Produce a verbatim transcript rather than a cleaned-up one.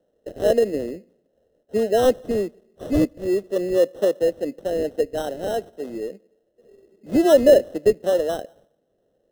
the enemy, who wants to keep you from your purpose and plans that God has for you, you will miss a big part of life.